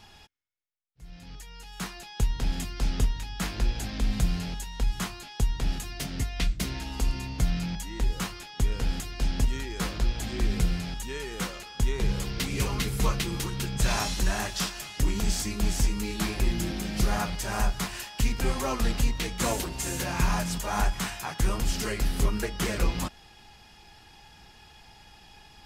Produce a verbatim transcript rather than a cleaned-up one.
See me, see me leaning in the drop top. Keep it rolling, keep it going to the hot spot. I come straight from the ghetto.